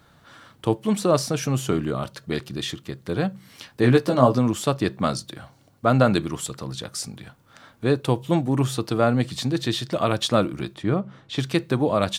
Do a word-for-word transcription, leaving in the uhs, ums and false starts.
Toplumsa aslında şunu söylüyor artık belki de şirketlere. Devletten aldığın ruhsat yetmez diyor. Benden de bir ruhsat alacaksın diyor. Ve toplum bu ruhsatı vermek için de çeşitli araçlar üretiyor. Şirket de bu araçları